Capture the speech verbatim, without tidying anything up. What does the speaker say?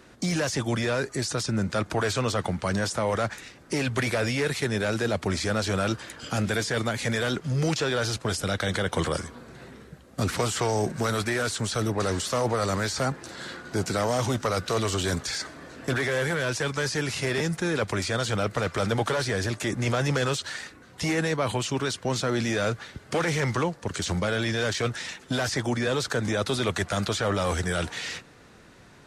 Y la seguridad es trascendental, por eso nos acompaña hasta ahora el brigadier general de la Policía Nacional, Andrés Serna. General, muchas gracias por estar acá en Caracol Radio. Alfonso, buenos días, un saludo para Gustavo, para la mesa de trabajo y para todos los oyentes. El brigadier general Serna es el gerente de la Policía Nacional para el Plan Democracia, es el que ni más ni menos tiene bajo su responsabilidad, por ejemplo, porque son varias líneas de acción, la seguridad de los candidatos, de lo que tanto se ha hablado, general.